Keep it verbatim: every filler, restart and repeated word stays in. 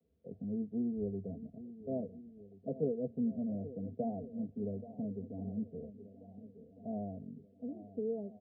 We, we really don't know. But that's a, that's an interesting thought once you like kind of get down into it. Um, I think too, like